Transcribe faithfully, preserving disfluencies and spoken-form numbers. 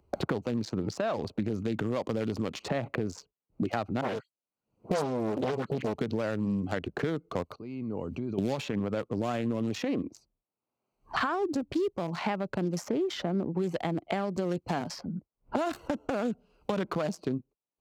practical things for themselves because they grew up without as much tech as we have now. So older people could learn how to cook or clean or do the washing without relying on machines. How do people have a conversation with an elderly person? What a question.